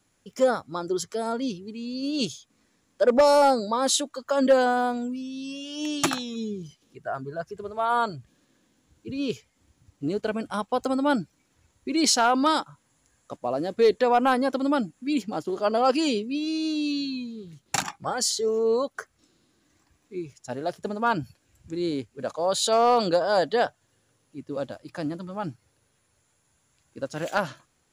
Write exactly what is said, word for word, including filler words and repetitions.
Ika, mantul sekali. Widih. Terbang, masuk ke kandang. Wih. Kita ambil lagi teman-teman. Widih. Ini Ultraman apa teman-teman? Widih, sama. Kepalanya beda warnanya teman-teman. Wih, masuk ke kandang lagi. Wih. Masuk. Wih, cari lagi teman-teman. Wih, udah kosong, nggak ada. Itu ada ikannya teman-teman. Kita cari ah.